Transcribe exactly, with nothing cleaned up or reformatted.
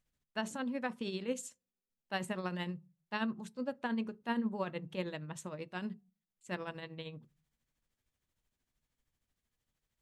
tässä on hyvä fiilis, tai sellainen, tämä, musta tuntuu, että tämä on niin kuin tämän vuoden kelle mä soitan, sellainen niin